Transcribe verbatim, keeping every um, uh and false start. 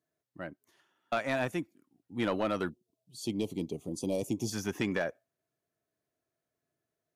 Right. Uh, and I think, you know, one other significant difference, and I think this is the thing that